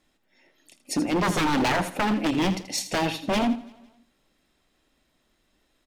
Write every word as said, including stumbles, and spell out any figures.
Zum Ende seiner Laufbahn erhielt Stastny